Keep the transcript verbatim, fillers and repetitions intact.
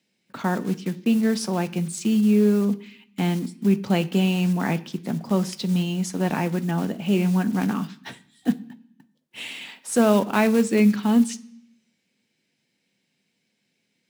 cart with your fingers so I can see you. And we'd play a game where I'd keep them close to me so that I would know that Hayden wouldn't run off. So I was in constant